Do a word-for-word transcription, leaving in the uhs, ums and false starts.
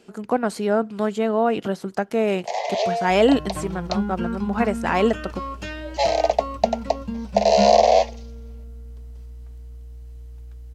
que un conocido no llegó y resulta que, que pues a él, encima, no hablando de mujeres, a él le tocó.